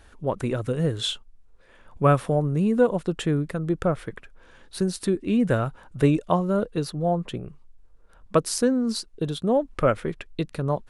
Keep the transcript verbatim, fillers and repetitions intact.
what the other is. Wherefore neither of the two can be perfect, since to either the other is wanting. But since it is not perfect, it cannot